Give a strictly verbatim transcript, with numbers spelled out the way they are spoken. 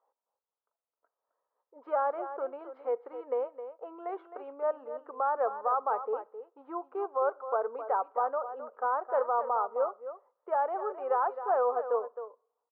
જ્યારે Sunil છેત્રીને English premier લીગમાં રમવા માટે યુકે વર્ક પરમિટ આપવાનો ઇનકાર કરવામાં આવ્યો ત્યારે હું નિરાશ થયો હતો.